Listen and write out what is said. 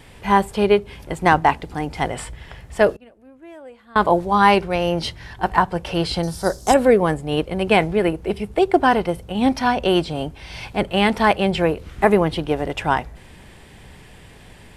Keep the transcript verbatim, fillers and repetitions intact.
incapacitated, is now back to playing tennis. So, you know, we really have a wide range of application for everyone's need. And again, really, if you think about it as anti-aging and anti-injury, everyone should give it a try.